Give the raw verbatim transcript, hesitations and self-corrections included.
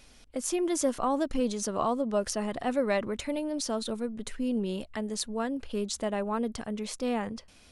It seemed as if all the pages of all the books I had ever read were turning themselves over between me and this one page that I wanted to understand.